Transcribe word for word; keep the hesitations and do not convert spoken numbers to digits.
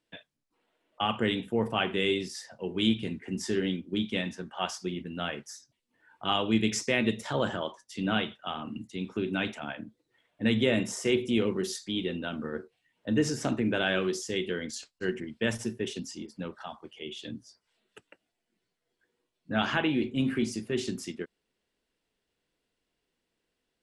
operating four or five days a week and considering weekends and possibly even nights. Uh, we've expanded telehealth tonight um, to include nighttime. And again, safety over speed and number. And this is something that I always say during surgery: best efficiency is no complications. Now, how do you increase efficiency during